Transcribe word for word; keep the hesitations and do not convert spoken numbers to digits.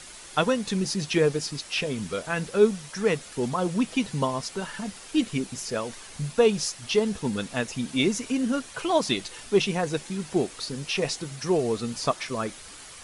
I went to Missus Jervis's chamber, and, oh dreadful, my wicked master had hid himself, base gentleman as he is, in her closet, where she has a few books and chest of drawers and such like.